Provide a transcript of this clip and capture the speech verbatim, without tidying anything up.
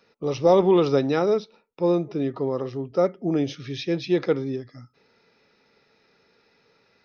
Les vàlvules danyades poden tenir com a resultat una insuficiència cardíaca.